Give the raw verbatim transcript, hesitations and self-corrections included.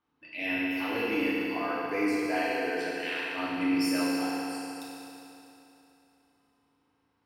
and Calybian are vasodilators and act on many cell types.